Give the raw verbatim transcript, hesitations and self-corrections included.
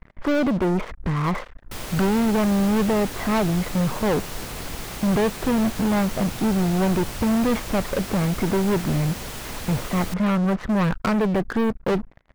Thirty days passed, bringing neither tidings nor hope, and there came at length an evening when they turned their steps again to the woodland, and sat down once more under the great oak